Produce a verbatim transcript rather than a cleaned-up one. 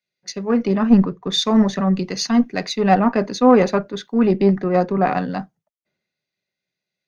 Woldi lahingut, kus soomusrongi dessant läks üle lageda soo ja sattus kuulipilduja tule alla.